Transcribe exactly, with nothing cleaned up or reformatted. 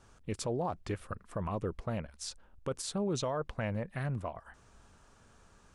It's a lot different from other planets, but so is our planet Anvar.